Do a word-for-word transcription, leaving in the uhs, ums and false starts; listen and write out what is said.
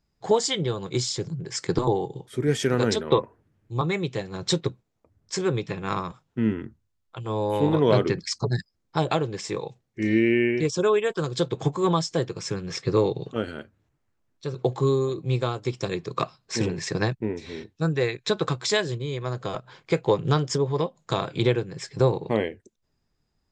香辛料の一種なんですけど、それは知らなんないな。かちょっと豆みたいな、ちょっと粒みたいな、うん。あそんなのがある。のーなんていうんですかね。はい、あるんですよ。で、ええそれを入れるとなんかちょっとコクが増したりとかするんですけど、はいはい。ちょっと奥身ができたりとかするんでうん。すよね。うん、うん。なんで、ちょっと隠し味に、まあなんか結構何粒ほどか入れるんですけど、はい。